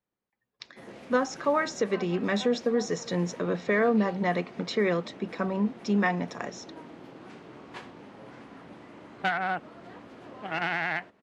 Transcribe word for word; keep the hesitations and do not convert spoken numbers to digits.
Thus, coercivity measures the resistance of a ferromagnetic material to becoming demagnetized.